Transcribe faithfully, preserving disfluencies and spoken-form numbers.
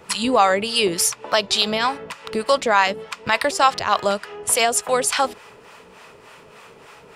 you already use, like Gmail, Google Drive, Microsoft Outlook, Salesforce Health.